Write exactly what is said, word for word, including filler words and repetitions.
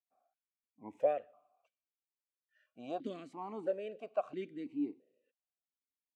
خیر یہ تو آسمان و زمین کی تخلیق دیکھیے،